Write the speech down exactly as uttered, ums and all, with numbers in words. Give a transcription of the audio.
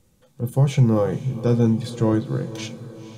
Unfortunately, it doesn't destroy the rich.